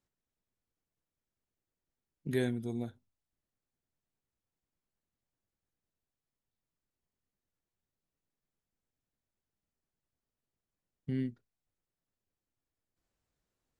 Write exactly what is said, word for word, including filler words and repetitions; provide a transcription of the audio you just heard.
جامد والله. مم.